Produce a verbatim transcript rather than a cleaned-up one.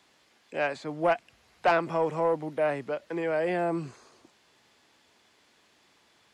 Yeah, it's a wet, damp, old, horrible day. But anyway, um,